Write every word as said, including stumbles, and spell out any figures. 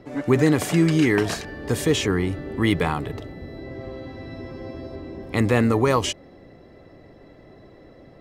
Within a few years, the fishery rebounded. And then the whale